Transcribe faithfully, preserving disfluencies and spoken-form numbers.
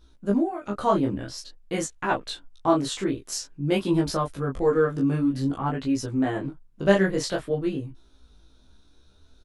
The more a colyumist is out on the streets, making himself the reporter of the moods and oddities of men, the better his stuff will be.